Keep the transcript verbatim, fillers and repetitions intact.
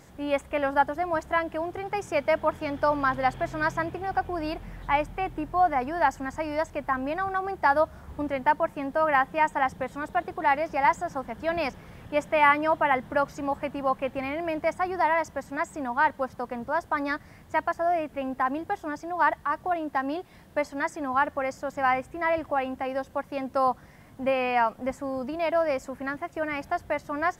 Y es que los datos demuestran que un treinta y siete por ciento más de las personas han tenido que acudir a este tipo de ayudas, unas ayudas que también han aumentado un treinta por ciento gracias a las personas particulares y a las asociaciones. Y este año, para el próximo objetivo que tienen en mente es ayudar a las personas sin hogar, puesto que en toda España se ha pasado de treinta mil personas sin hogar a cuarenta mil personas sin hogar. Por eso se va a destinar el cuarenta y dos por ciento de, de su dinero, de su financiación a estas personas,